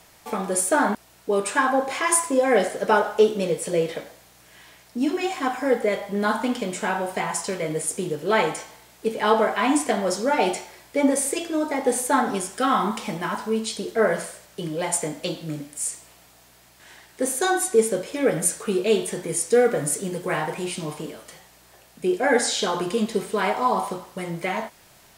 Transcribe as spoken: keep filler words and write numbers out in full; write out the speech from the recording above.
from the sun will travel past the Earth about eight minutes later. You may have heard that nothing can travel faster than the speed of light. If Albert Einstein was right, then the signal that the sun is gone cannot reach the Earth in less than eight minutes. The sun's disappearance creates a disturbance in the gravitational field. The Earth shall begin to fly off when that